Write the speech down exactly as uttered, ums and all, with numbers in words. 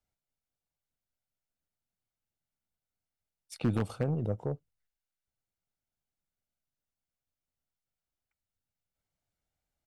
Schizophrénie, d'accord?